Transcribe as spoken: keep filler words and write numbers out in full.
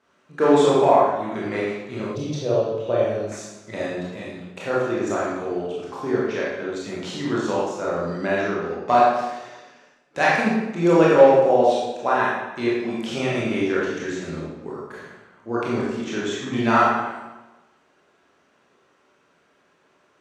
go so far. You can make, you know, detailed plans and and carefully designed goals with clear objectives and key results that are measurable. But that can feel like it all falls flat if we can't engage our teachers in the work. Working with teachers who do not